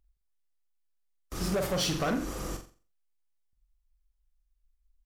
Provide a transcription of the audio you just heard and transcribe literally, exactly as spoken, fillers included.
C'est la Frangipane.